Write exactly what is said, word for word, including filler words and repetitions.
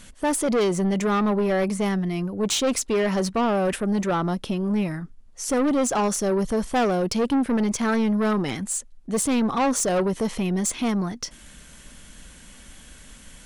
Thus it is in the drama we are examining, which Shakespeare has borrowed from the drama King Lear. So it is also with Othello, taken from an Italian romance, the same also with the famous Hamlet.